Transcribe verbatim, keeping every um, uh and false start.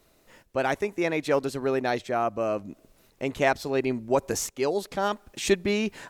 But I think the N H L does a really nice job of encapsulating what the skills comp should be.